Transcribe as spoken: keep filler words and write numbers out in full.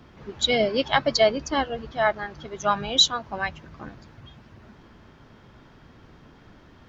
بودجه یک اپ جدید طراحی کردند که به جامعهشان کمک می‌کند.